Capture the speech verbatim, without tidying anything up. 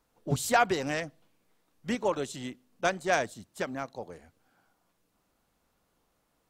有写明的，美国就是咱遮的是占领国的。